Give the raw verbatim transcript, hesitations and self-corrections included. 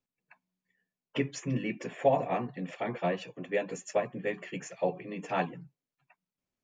Gibson lebte fortan in Frankreich und während des Zweiten Weltkriegs auch in Italien.